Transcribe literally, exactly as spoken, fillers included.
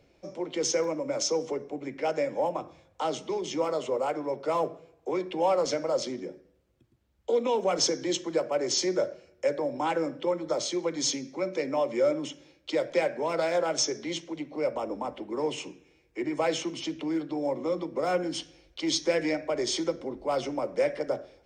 Porque essa nomeação foi publicada em Roma às doze horas horário local, oito horas em Brasília. O novo arcebispo de Aparecida é Dom Mário Antônio da Silva, de cinquenta e nove anos, que até agora era arcebispo de Cuiabá, no Mato Grosso. Ele vai substituir Dom Orlando Brames, que esteve em Aparecida por quase uma década,